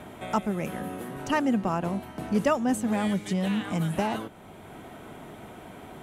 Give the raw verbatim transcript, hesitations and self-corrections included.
Operator, time in a bottle. You don't mess around with Jim and bet